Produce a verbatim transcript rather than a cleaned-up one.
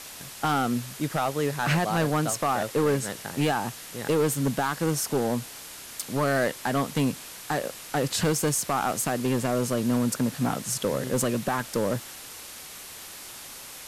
Um, you probably had. I had my one spot. It was yeah, yeah. It was in the back of the school, where I don't think I I chose this spot outside because I was like, no one's gonna come out of this door. It was like a back door.